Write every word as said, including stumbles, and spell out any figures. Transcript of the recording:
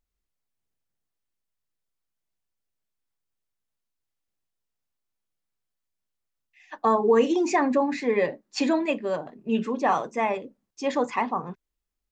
呃，我印象中是其中那个女主角在接受采访